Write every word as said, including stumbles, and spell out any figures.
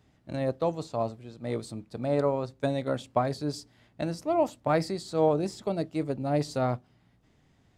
And the adobo sauce, which is made with some tomatoes, vinegar, spices. And it's a little spicy, so this is going to give it nice uh,